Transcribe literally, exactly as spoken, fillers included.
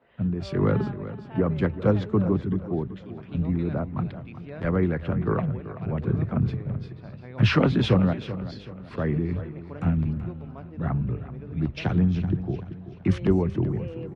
And they say, well, the objectors could go to the court and deal with that matter. They have an election to run. What is the consequence? As sure as the sunrise, Friday and Bramble will be challenging the court if they were to win.